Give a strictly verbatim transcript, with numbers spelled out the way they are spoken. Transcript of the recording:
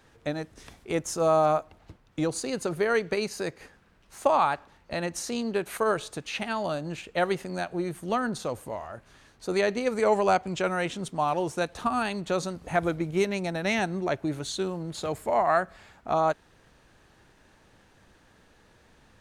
And it, it's, uh, you'll see it's a very basic thought, and it seemed at first to challenge everything that we've learned so far. So the idea of the overlapping generations model is that time doesn't have a beginning and an end like we've assumed so far. Uh,